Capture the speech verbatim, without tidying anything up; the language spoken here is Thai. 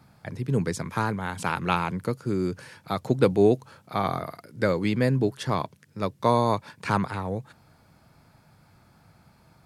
อันที่พี่หนุ่มไปสัมภาษณ์มาสามร้านก็คือ uh, Cook the Book uh, The Women Bookshop แล้วก็ Time Out